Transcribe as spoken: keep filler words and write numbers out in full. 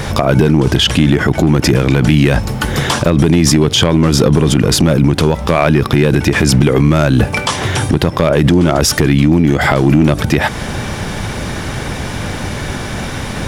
عدن وتشكيل حكومة أغلبية. ألبانيزي وتشالمرز أبرز الأسماء المتوقعة لقيادة حزب العمال. متقاعدون عسكريون يحاولون اقتحام